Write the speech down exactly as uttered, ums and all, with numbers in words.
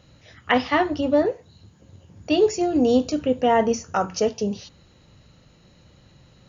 I have given things you need to prepare this object in here.